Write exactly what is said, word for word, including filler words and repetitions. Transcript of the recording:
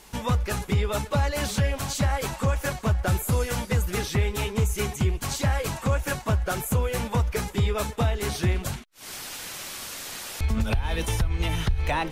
Водка, пиво, полежим, чай, кофе, потанцуем, без движения не сидим. Чай, кофе, потанцуем, водка, пиво, полежим. Нравится мне, как